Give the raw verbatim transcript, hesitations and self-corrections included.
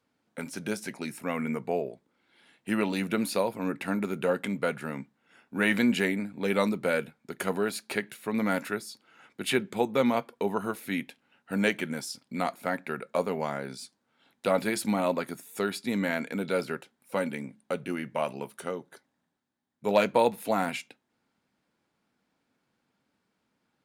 and sadistically thrown in the bowl. He relieved himself and returned to the darkened bedroom. Raven Jane laid on the bed, the covers kicked from the mattress, but she had pulled them up over her feet, her nakedness not factored otherwise. Dante smiled like a thirsty man in a desert, finding a dewy bottle of Coke. The light bulb flashed.